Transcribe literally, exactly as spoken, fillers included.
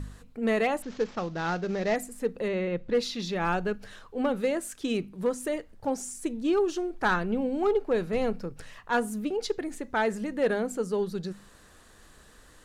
merece ser saudada, merece ser é, prestigiada, uma vez que você conseguiu juntar em um único evento as vinte principais lideranças, ouso dizer,